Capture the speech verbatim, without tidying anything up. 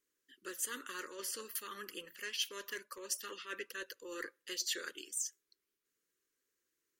But some are also found in freshwater coastal habitat or estuaries.